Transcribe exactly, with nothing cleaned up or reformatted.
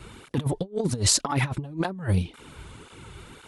But of all this I have no memory.